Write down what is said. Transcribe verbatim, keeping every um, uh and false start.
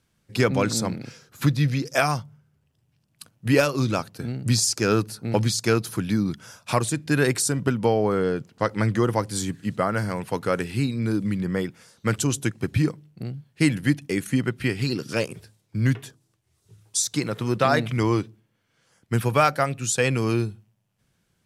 giver voldsomt. Mm. Fordi vi er, vi er ødelagte. Mm. Vi er skadet, mm. og vi er skadet for livet. Har du set det der eksempel, hvor øh, man gjorde det faktisk i, i børnehaven, for at gøre det helt ned minimalt. Man tog et stykke papir, mm. helt hvidt A fire papir, helt rent, nyt, skinner. Du ved, der er mm. ikke noget. Men for hver gang du sagde noget,